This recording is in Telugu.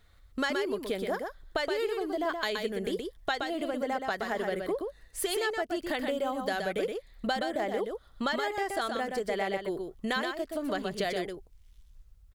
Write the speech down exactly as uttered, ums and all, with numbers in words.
మరీ ముఖ్యంగా పదిహేడు వందల ఐదు నుండి పదిహేడు వందల పదహారు వరకు సేనాపతి ఖండేరావు దాభడే బరోడాలో మరాఠా సామ్రాజ్య దళాలకు నాయకత్వం వహించాడు.